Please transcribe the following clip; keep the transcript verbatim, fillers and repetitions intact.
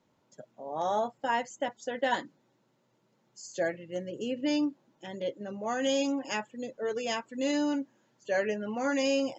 till all five steps are done. Start it in the evening, end it in the morning, afternoon, early afternoon, start it in the morning,